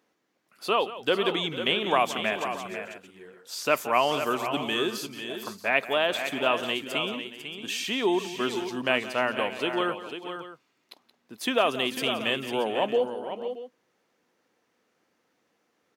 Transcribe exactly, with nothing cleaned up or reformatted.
So, so W W E so, main W W E roster match of the year. Seth Rollins versus The Miz from Backlash twenty eighteen. The Shield versus Drew McIntyre and Dolph Ziggler. The two thousand eighteen Men's Royal Rumble.